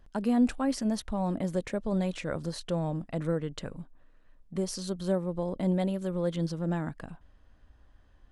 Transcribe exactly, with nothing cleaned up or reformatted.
Again, twice in this poem is the triple nature of the storm adverted to. This is observable in many of the religions of America.